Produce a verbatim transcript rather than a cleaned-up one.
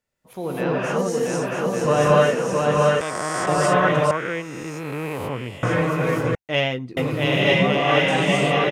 Full analysis. And, and, and